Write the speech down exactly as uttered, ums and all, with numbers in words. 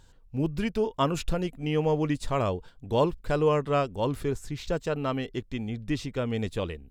মুদ্রিত আনুষ্ঠানিক নিয়মাবলী ছাড়াও গল্ফ খেলোয়াড়রা গল্ফের শিষ্টাচার নামে একটি নির্দেশিকা মেনে চলেন।